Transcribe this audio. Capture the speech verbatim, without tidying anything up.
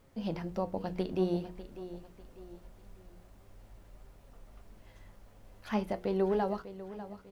เห็นทำตัวปกติดีใครจะไปรู้แล้วว่า